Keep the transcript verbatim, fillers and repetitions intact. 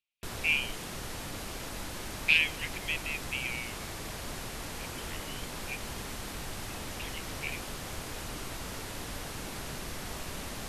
the I recommended the uh,